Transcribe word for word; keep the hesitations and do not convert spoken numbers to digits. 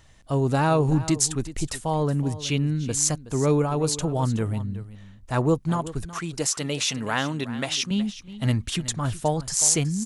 O thou who didst with pitfall and with gin beset the road I was to wander in, thou wilt not with predestination round enmesh me, and impute my fall to sin?